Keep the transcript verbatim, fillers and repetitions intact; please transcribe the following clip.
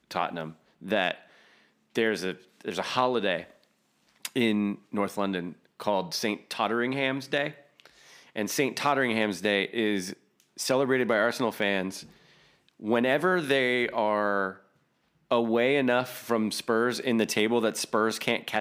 Tottenham that there's a there's a holiday in North London called Saint Totteringham's Day. And Saint Totteringham's Day is celebrated by Arsenal fans whenever they are away enough from Spurs in the table that Spurs can't catch